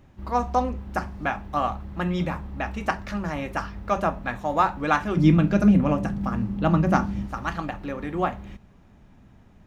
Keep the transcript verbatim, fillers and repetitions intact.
ก็ต้องจัดแบบเออมันมีแบบแบบที่จัดข้างในจ้ะก็จะหมายความว่าเวลาที่เรายิ้มมันก็จะไม่เห็นว่าเราจัดฟันแล้วมันก็จะสามารถทำแบบเร็วได้ด้วย